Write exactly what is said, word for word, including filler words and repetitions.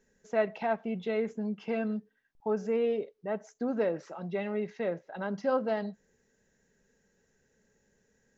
said, Kathy, Jason, Kim, Jose, let's do this on January fifth. And until then,